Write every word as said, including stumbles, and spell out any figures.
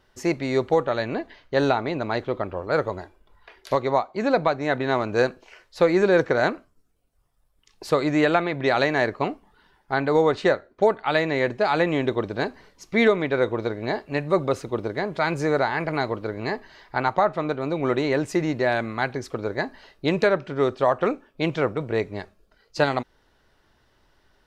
C P U board align எல்லாமே இந்த micro கண்ட்ரோலரில் இருக்குங்க. ஓகேவா? இதில் பார்த்தீங்க அப்படின்னா வந்து ஸோ இதில் இருக்கிற ஸோ இது எல்லாமே இப்படி அலைன் ஆகிருக்கும். அண்ட் ஓவர் ஷியர் போர்ட் அலைனை எடுத்து அலைன் யூனிட் கொடுத்துட்டேன், ஸ்பீடோ மீட்டரை கொடுத்துருக்குங்க, நெட்வொர்க் பஸ் கொடுத்துருக்கேன், transceiver antenna கொடுத்துருக்குங்க. And apart from that வந்து உங்களுடைய L C D மேட்ரிக்ஸ் கொடுத்துருக்கேன், interrupt to throttle, interrupt to பிரேக்குங்க. சரி, நம்ம